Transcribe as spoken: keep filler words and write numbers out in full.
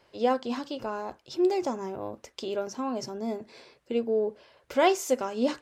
이야기하기가 힘들잖아요. 특히 이런 상황에서는. 그리고 브라이스가 이 학